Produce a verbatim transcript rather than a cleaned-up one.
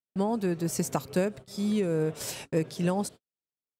de, de ces startups qui, euh, qui lancent